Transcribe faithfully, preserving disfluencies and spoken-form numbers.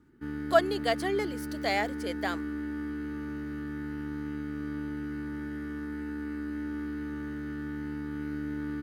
కొన్ని గజళ్ల లిస్టు తయారు చేద్దాం.